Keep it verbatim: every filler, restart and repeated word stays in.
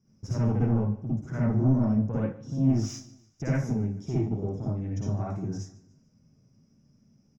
to have a bit of a crown of blue line, but he's definitely capable of playing N H L hockey this